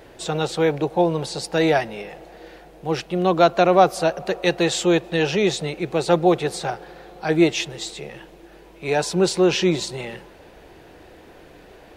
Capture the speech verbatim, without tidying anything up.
на своем духовном состоянии, может немного оторваться от этой суетной жизни и позаботиться о вечности и о смысле жизни.